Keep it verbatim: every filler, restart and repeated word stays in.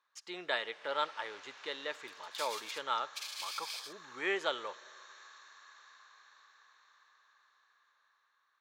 Casting डायरेक्टरान आयोजीत केल्ल्या फिल्माच्या ऑडिशनाक म्हाका खूब वेळ जाल्लो.